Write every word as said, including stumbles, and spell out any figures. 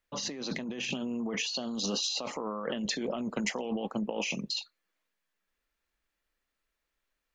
Epilepsy is a condition which sends the sufferer into uncontrollable convulsions.